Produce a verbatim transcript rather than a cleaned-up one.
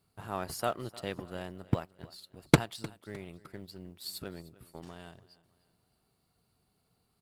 How I sat on the table there in the blackness, with patches of green and crimson swimming before my eyes.